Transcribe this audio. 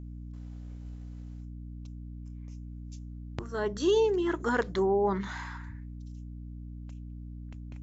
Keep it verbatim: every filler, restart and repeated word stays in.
Владимир Гордон.